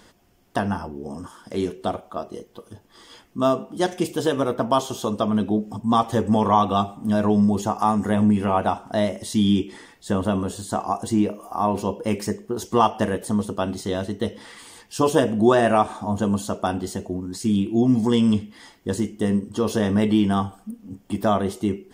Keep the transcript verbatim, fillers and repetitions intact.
tänä vuonna. Ei ole tarkkaa tietoa. Mä jätkistä sen verran, että bassossa on tämmönen kuin Matev Moraga, rummuissa Andrea Mirada, si, se on semmoisessa si Also Exit Splatteret semmoista bändissä, ja sitten Josep Guerra on semmoisessa bändissä kuin Si Umvling, ja sitten Jose Medina, kitaristi,